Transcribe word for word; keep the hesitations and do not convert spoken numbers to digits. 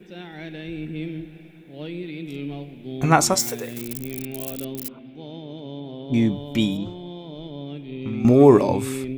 And that's us today. You be more of